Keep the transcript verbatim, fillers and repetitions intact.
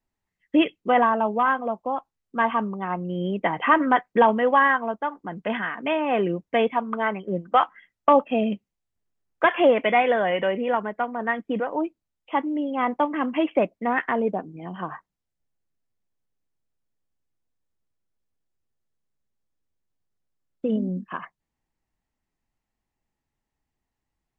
ที่เวลาเราว่างเราก็มาทำงานนี้แต่ถ้ามันเราไม่ว่างเราต้องเหมือนไปหาแม่หรือไปทำงานอย่างอื่นก็โอเคก็เทไปได้เลยโดยที่เราไม่ต้องมานั่งคิดว่าอุ๊ยฉันมีงานต้องทำให้เสร็จนะอะไรแบบเนี้ยค่ะจริงค่ะ